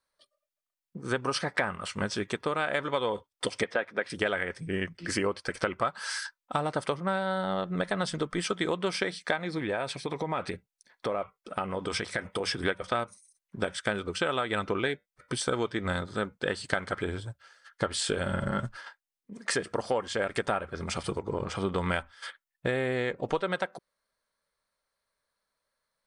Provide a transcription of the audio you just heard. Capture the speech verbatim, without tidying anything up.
δεν πρόσεχα καν, ας πούμε, έτσι. Και τώρα έβλεπα το, το σκετσάκι, εντάξει, γέλαγα για την πληδιότητα κτλ. Αλλά ταυτόχρονα με έκανε να συνειδητοποιήσω ότι όντως έχει κάνει δουλειά σε αυτό το κομμάτι. Τώρα, αν όντως έχει κάνει τόση δουλειά και αυτά, εντάξει, κανείς δεν το ξέρει, αλλά για να το λέει, πιστεύω ότι ναι, έχει κάνει κάποιες. κάποιες ε, ξέρεις, προχώρησε αρκετά, ρε παιδί μου, σε αυτό το, σε αυτό το τομέα. Ε, οπότε μετά.